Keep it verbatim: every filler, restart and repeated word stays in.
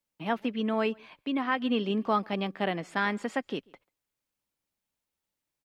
Healthy Pinoy, binahagi ni Lynn ko ang kanyang karanasan sa sakit.